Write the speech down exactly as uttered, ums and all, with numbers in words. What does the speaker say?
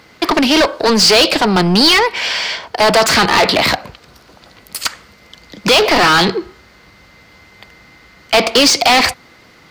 op een hele onzekere manier uh, dat gaan uitleggen. Denk eraan, het is echt